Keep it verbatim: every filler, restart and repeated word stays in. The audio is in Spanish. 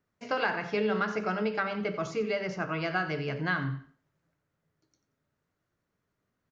esto la región lo más económicamente posible desarrollada de Vietnam.